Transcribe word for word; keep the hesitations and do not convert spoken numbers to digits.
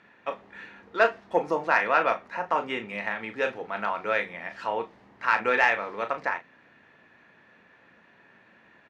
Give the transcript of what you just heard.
แล้วผมสงสัยว่าแบบถ้าตอนเย็นไงฮะมีเพื่อนผมมานอนด้วยอย่างเงี้ยเขาทานด้วยได้ป่ะหรือว่าต้องจ่าย